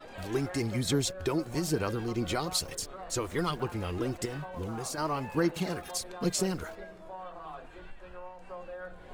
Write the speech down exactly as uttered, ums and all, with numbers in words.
LinkedIn users don't visit other leading job sites. So if you're not looking on LinkedIn, you'll miss out on great candidates like Sandra.